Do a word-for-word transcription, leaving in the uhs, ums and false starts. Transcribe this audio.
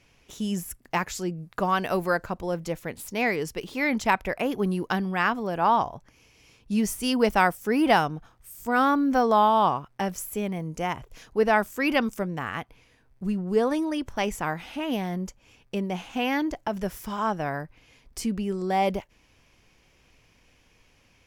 he's actually gone over a couple of different scenarios. But here in chapter eight, when you unravel it all, you see with our freedom from the law of sin and death, with our freedom from that, we willingly place our hand in the hand of the Father to be led.